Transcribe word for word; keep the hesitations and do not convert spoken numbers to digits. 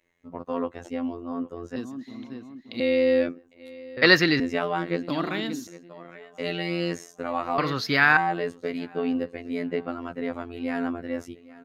por todo lo que hacíamos, ¿no? Entonces, eh, él es el licenciado Ángel Torres. Él es trabajador social, es perito independiente para la materia familiar, la materia civil,